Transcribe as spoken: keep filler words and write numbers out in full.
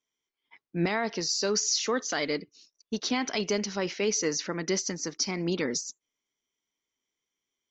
Marek is so short-sighted, he can't identify faces from a distance of ten meters.